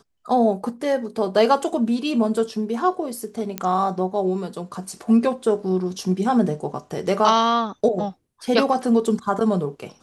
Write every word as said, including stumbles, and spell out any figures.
어, 그때부터 내가 조금 미리 먼저 준비하고 있을 테니까 너가 오면 좀 같이 본격적으로 준비하면 될 것 같아. 내가, 아, 어, 어. 야, 재료 같은 거 좀 다듬어 놓을게.